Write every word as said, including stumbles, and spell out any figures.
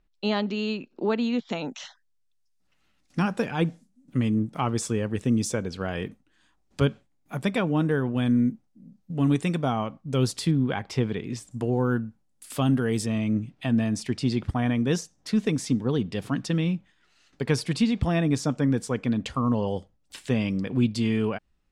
Andy, what do you think? Not that I, I mean, obviously everything you said is right, but I think I wonder when, when we think about those two activities, board fundraising and then strategic planning, those two things seem really different to me, because strategic planning is something that's like an internal thing that we do